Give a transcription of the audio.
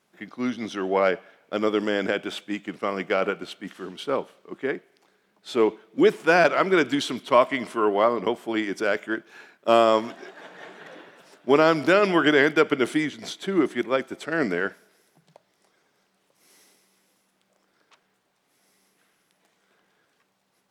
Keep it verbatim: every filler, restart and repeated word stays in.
Conclusions are why another man had to speak and finally God had to speak for himself, okay? So with that, I'm going to do some talking for a while, and hopefully it's accurate. Um, when I'm done, we're going to end up in Ephesians two, if you'd like to turn there.